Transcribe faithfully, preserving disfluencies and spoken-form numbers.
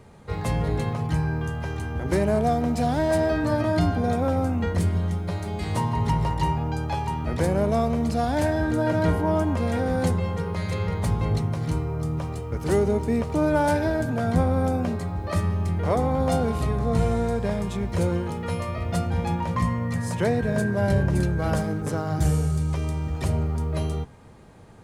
It's been a long time that I'm blown. It's been a long time that I've wandered, but through the people I have known. Oh, if you would and you could straighten my new mind's eye.